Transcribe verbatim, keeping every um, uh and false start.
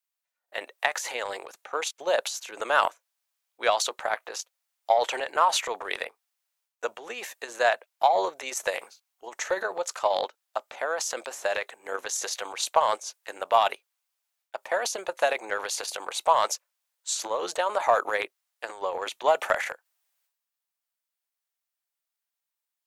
and exhaling with pursed lips through the mouth. We also practiced alternate nostril breathing. The belief is that all of these things will trigger what's called a parasympathetic nervous system response in the body. A parasympathetic nervous system response slows down the heart rate and lowers blood pressure.